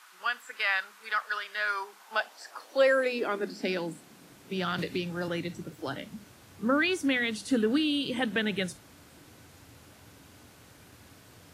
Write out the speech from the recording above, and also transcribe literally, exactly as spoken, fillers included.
once again, we don't really know much clarity on the details beyond it being related to the flooding. Marie's marriage to Louis had been against